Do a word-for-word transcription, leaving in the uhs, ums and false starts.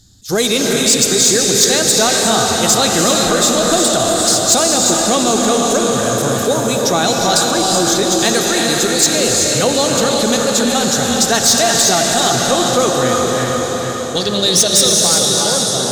Great increases this year with Stamps dot com. It's like your own personal post office. Sign up with promo code PROGRAM for a four-week trial plus free postage and a free digital scale. No long-term commitments or contracts. That's Stamps dot com, code PROGRAM. Welcome to the latest episode of Five on the Phone.